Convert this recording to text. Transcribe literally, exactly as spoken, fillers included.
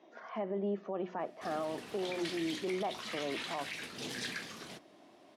heavily fortified town in the electorate of